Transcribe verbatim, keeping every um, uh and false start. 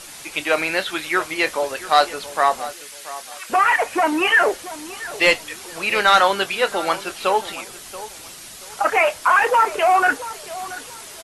you can do. I mean, this was your vehicle that caused this problem. Bought it from you! That we do not own the vehicle once it's sold to you. Okay, I want the owner